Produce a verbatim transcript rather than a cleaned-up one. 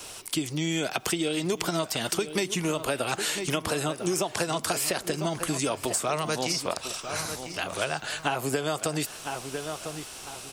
qui est venu a priori nous présenter un truc, mais qui nous en présentera, qui nous, présente, nous en présentera certainement plusieurs. Bonsoir Jean-Baptiste. Bonsoir. Ben voilà. Ah, vous avez entendu. Ah, vous avez entendu.